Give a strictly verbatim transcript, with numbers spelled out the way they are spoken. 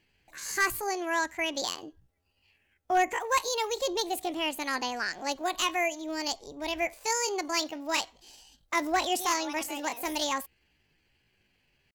hustle in rural Caribbean. Or what, you know, we could make this comparison all day long. Like whatever you want to, whatever, fill in the blank of what, of what you're selling yeah, versus what somebody else.